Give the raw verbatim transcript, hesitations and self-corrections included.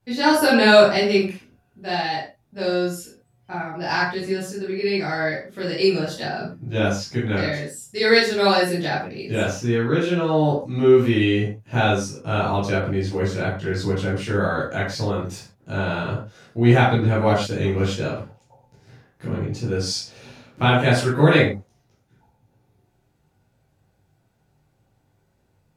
We should also note, I think, that those um, the actors you listed at the beginning are for the English dub. Yes, good note. There's, the original is in Japanese. Yes, the original movie has uh, all Japanese voice actors, which I'm sure are excellent. Uh, we happen to have watched the English dub going into this podcast recording.